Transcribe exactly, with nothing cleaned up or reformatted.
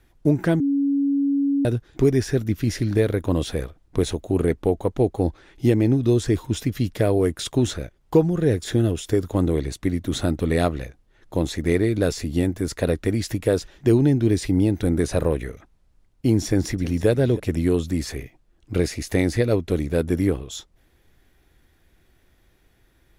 Un cambio puede ser difícil de reconocer, pues ocurre poco a poco y a menudo se justifica o excusa. ¿Cómo reacciona usted cuando el Espíritu Santo le habla? Considere las siguientes características de un endurecimiento en desarrollo. Insensibilidad a lo que Dios dice. Resistencia a la autoridad de Dios.